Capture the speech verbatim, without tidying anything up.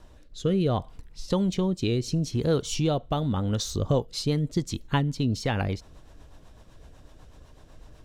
所以哦，中秋节星期二需要帮忙的时候，先自己安静下来。